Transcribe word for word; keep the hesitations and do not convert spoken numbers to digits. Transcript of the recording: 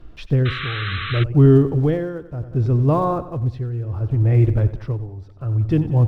their story. Like, we're aware that there's a lot of material has been made about the Troubles, and we didn't want